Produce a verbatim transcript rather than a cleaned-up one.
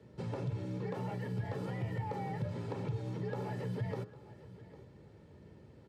You know I just said lady. You know I just said